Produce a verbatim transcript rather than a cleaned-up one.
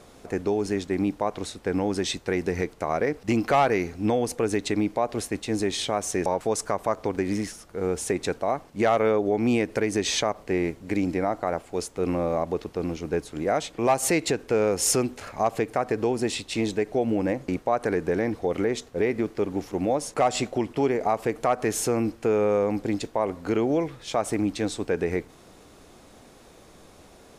douăzeci de mii patru sute nouăzeci și trei de hectare, din care nouăsprezece mii patru sute cincizeci și șase a fost ca factor de risc seceta, iar o mie treizeci și șapte grindina, care a fost în, abătută în județul Iași. La secetă sunt afectate douăzeci și cinci de comune, Ipatele, Deleni, Horlești, Rediu, Târgu Frumos. Ca și culturi afectate sunt în principal grâul, șase mii cinci sute de hectare.